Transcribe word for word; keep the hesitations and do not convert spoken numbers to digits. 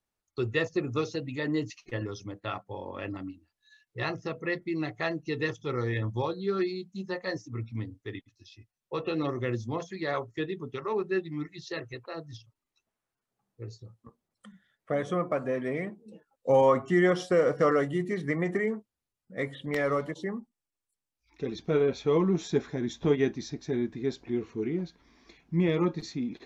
Το δεύτερο δόση θα την κάνει έτσι κι αλλιώς μετά από ένα μήνα. Εάν θα πρέπει να κάνει και δεύτερο εμβόλιο ή τι θα κάνει στην προκειμένη περίπτωση. Όταν ο οργανισμός του για οποιοδήποτε λόγο δεν δημιουργήσει αρκετά αντισώματα. Ευχαριστώ. Ευχαριστούμε, Παντελή. Ο κύριος Θεολογίτης, Δημήτρη, έχεις μια ερώτηση. Καλησπέρα σε όλους. Ευχαριστώ για τις εξαιρετικές πληροφορίες. Μια ερώτηση.